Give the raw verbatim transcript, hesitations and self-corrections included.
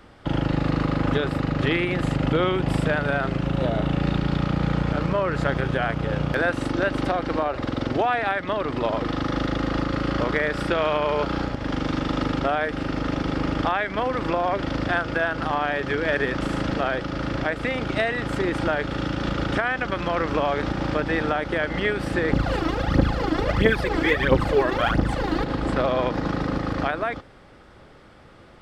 Just jeans, boots, and then yeah. a motorcycle jacket. Let's let's talk about why I motovlog. Okay, so like I motovlog and then I do edits. Like I think edits is like kind of a motovlog, but in like a music music video format. So I like